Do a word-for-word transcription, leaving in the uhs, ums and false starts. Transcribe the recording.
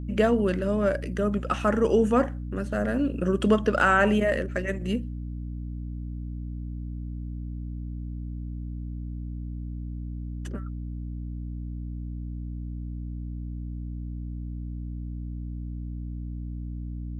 الجو اللي هو الجو بيبقى حر اوفر مثلا، الرطوبة بتبقى عالية، الحاجات دي.